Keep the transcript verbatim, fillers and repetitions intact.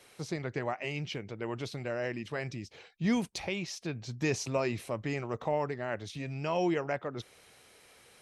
it seemed like they were ancient and they were just in their early twenties. You've tasted this life of being a recording artist. You know your record is